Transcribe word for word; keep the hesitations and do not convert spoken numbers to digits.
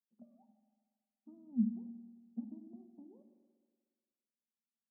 うんうん。わかりましたよ。